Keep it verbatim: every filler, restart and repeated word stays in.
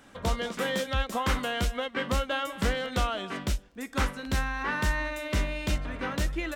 Come and feel like come make the people them feel nice. Because tonight we're gonna kill